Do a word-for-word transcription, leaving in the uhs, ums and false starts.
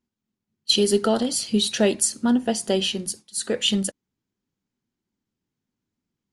She is a goddess whose traits, manifestations, descriptions